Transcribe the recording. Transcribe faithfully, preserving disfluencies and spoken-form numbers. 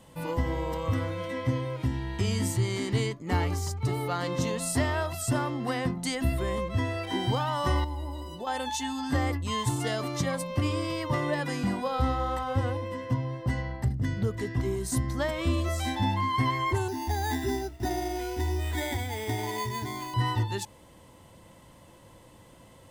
for. Isn't it nice to find yourself somewhere different? Whoa, why don't you let yourself just be wherever you are? Look at this place. Look at your face.